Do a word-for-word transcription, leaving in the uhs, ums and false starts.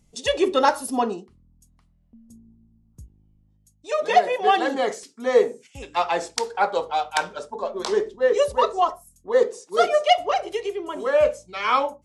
Did you give Donatus money? You let gave me, him money. Let me explain. I, I spoke out of. I, I spoke out. Wait, wait. You spoke wait, what? Wait, wait. So you gave. Why did you give him money? Wait now.